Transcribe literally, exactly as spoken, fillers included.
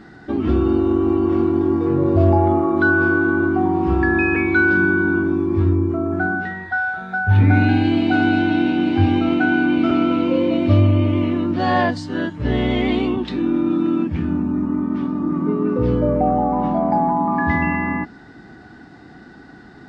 Dream, that's the thing to do.